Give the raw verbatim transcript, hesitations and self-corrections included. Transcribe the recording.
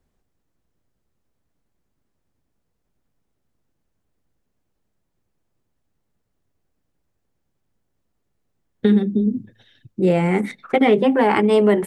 Dạ, cái này chắc là anh em mình